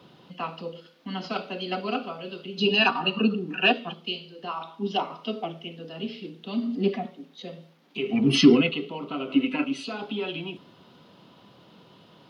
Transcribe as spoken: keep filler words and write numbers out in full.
una sorta di laboratorio dove rigenerare, produrre, partendo da usato, partendo da rifiuto, le cartucce. Evoluzione che porta all'attività di Sapi all'inizio.